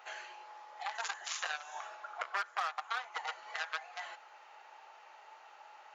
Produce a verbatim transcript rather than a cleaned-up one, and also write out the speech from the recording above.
And so we're far behind it.